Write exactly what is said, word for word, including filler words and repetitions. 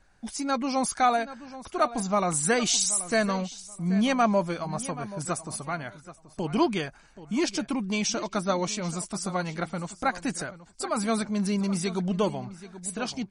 I na dużą skalę, która pozwala zejść z ceną, nie ma mowy o masowych zastosowaniach. Po drugie, jeszcze trudniejsze okazało się zastosowanie grafenu w praktyce, co ma związek między innymi z jego budową. Strasznie